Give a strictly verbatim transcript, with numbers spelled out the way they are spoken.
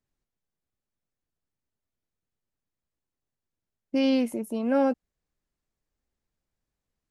Sí, sí, sí, no.